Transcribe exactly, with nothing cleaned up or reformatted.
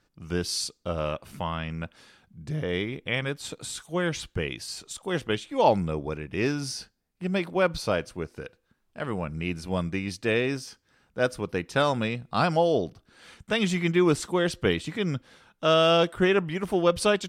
this uh, fine day, and it's Squarespace. Squarespace, you all know what it is. You make websites with it. Everyone needs one these days. That's what they tell me. I'm old. Things you can do with Squarespace. You can uh, create a beautiful website to